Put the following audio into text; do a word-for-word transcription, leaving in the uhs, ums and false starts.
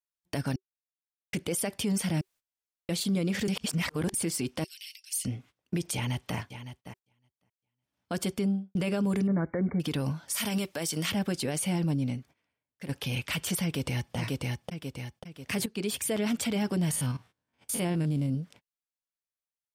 다거나 그때 싹틔운 사랑 몇십 년이 흐르듯 낙고로 쓸 수 있다고 하는 것은 믿지 않았다. 어쨌든 내가 모르는 어떤 계기로 사랑에 빠진 할아버지와 새할머니는 그렇게 같이 살게 되었다. 하게 되었다. 하게 되었다. 가족끼리 식사를 한 차례 하고 나서 새할머니는